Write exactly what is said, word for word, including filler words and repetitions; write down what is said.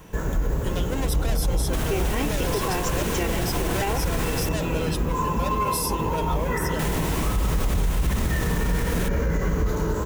En algunos casos se puede de los propietarios sin ganador cierto.